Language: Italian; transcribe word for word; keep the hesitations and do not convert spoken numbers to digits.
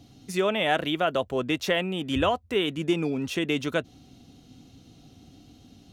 La decisione arriva dopo decenni di lotte e di denunce dei giocatori